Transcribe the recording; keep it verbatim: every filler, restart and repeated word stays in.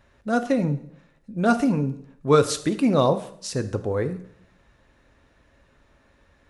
"Nothing, nothing worth speaking of," said the boy.